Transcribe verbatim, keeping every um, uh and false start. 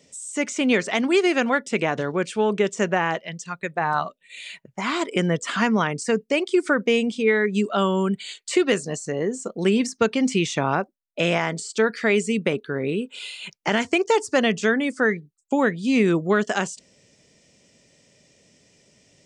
sixteen years. And we've even worked together, which we'll get to that and talk about that in the timeline. So thank you for being here. You own two businesses, Leaves Book and Tea Shop and Stir Crazy Bakery. And I think that's been a journey for, for you worth us